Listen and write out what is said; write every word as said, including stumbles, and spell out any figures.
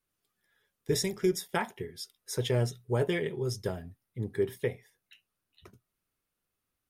This includes factors such as whether it was done in good faith.